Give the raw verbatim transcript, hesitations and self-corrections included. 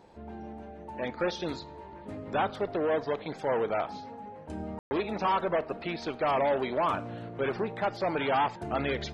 And Christians, that's what the world's looking for with us. We can talk about the peace of God all we want, but if we cut somebody off on the express